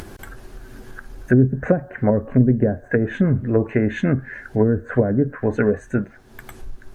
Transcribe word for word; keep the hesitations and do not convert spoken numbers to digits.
There is a plaque marking the gas station location where Swaggart was arrested.